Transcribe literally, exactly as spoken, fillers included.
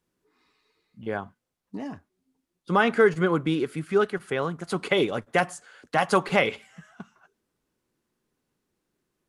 Yeah. Yeah. So my encouragement would be, if you feel like you're failing, that's okay. Like that's, that's okay.